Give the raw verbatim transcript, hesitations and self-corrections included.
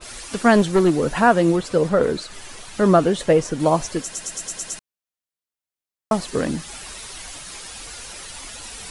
The friends really worth having were still hers. Her mother's face had lost its prospering.